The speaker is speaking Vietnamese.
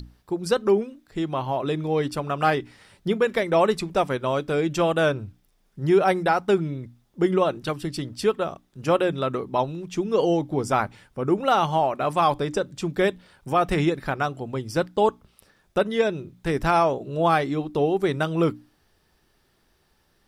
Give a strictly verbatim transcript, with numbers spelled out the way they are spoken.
cũng rất đúng khi mà họ lên ngôi trong năm nay. Nhưng bên cạnh đó thì chúng ta phải nói tới Jordan. Như anh đã từng bình luận trong chương trình trước đó, Jordan là đội bóng trúng ngựa ô của giải và đúng là họ đã vào tới trận chung kết và thể hiện khả năng của mình rất tốt. Tất nhiên, thể thao ngoài yếu tố về năng lực